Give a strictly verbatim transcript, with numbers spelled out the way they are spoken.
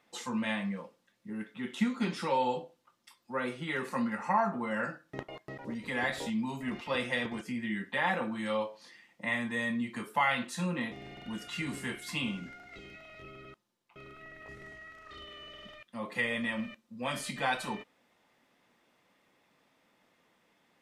for manual. Your, your Q control right here from your hardware, where you can actually move your playhead with either your data wheel, and then you could fine tune it with Q fifteen. Okay, and then once you got to a